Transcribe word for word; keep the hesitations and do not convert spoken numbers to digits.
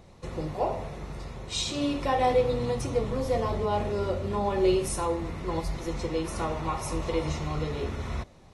punct com și care are minunății de bluze la doar nouă lei sau nouăsprezece lei sau maxim treizeci și nouă de lei.